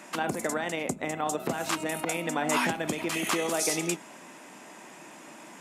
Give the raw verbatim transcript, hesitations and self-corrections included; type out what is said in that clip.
Lives like I ran it, and all the flashes and pain in my head kinda making me feel like enemy.